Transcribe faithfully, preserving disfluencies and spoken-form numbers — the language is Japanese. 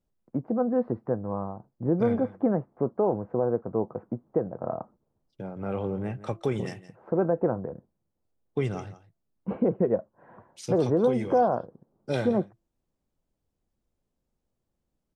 一番重視してるのは、自分が好きな人と結ばれるかどうか一点だから、いや、なるほどね。かっこいいね。それだけなんだよね。かっこいいな。いやいやいや、だから自分が好きな